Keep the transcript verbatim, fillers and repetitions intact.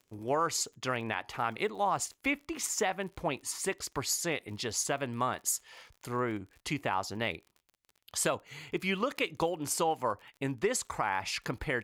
worse during that time. It lost fifty-seven point six percent in just seven months through two thousand eight. So if you look at gold and silver in this crash compared